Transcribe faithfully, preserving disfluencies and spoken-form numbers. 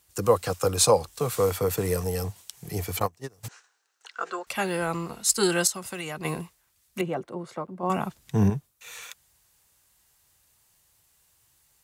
jättebra katalysator för, för föreningen inför framtiden. Ja, då kan ju en styrelse och förening bli helt oslagbara. Mm.